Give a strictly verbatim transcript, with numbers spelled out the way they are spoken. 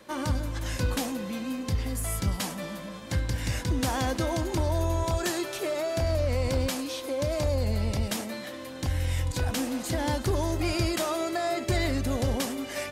고민했어 나도 모르게 잠을 자고 일어날 때도